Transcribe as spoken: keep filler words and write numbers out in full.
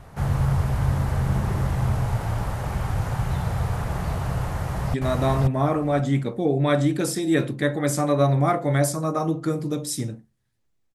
De nadar no mar, uma dica. Pô, uma dica seria, tu quer começar a nadar no mar? Começa a nadar no canto da piscina.